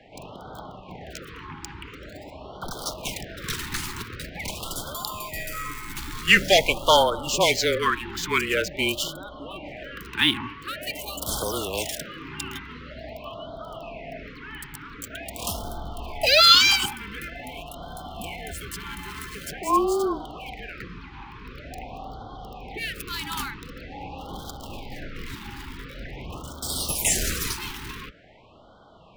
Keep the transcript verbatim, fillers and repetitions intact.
You fucking thought. You tried so hard, you sweaty ass bitch. Damn. Oh,